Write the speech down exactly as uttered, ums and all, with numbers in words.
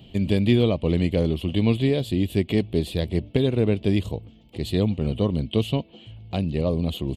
entendido la polémica de los últimos días y dice que, pese a que Pérez Reverte dijo que sea un pleno tormentoso, han llegado a una solución